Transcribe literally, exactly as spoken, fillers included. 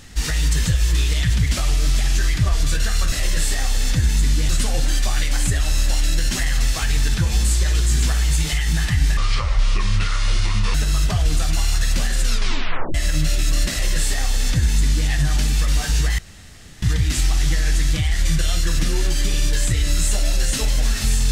Rain to defeat every foe, capturing foes, I drop on head yourself. To get the soul, fighting myself on the ground, fighting the ghost, skeletons rising at night. Chop them now, the my bones, I'm on the quest. Enemy, prepare yourself to get home from a drag. Raise fires again in the Garuda King, this is the song of storms.